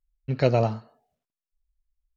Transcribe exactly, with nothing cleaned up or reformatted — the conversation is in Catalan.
en català.